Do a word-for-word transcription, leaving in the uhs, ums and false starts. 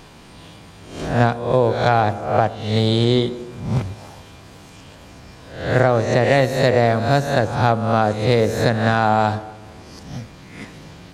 ณโอกาสบัดนี้เราจะได้แสดงพระสัทธรรมเทศนา